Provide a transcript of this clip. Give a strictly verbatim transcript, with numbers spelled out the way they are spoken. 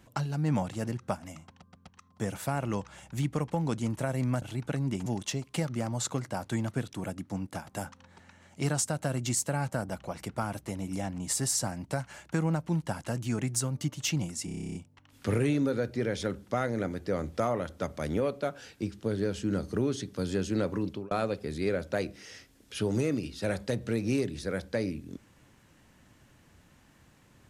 alla memoria del pane. Per farlo, vi propongo di entrare in ma- riprendendo voce che abbiamo ascoltato in apertura di puntata. Era stata registrata da qualche parte negli anni sessanta per una puntata di Orizzonti Ticinesi. Prima da tirarsi il pane la mettevo in tavola, sta pagnotta, e faceva su una croce, e faceva su una bruntolata che si era stai, su me, sarà stai preghieri, sarà stai...